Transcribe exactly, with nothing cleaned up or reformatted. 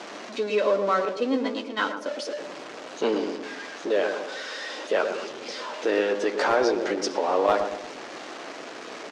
do your own marketing, and then you can outsource it. Mm. Yeah, yeah. The the Kaizen principle, I like